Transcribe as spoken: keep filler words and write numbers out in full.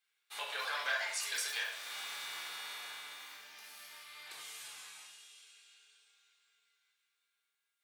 Hope you'll come back and see us again.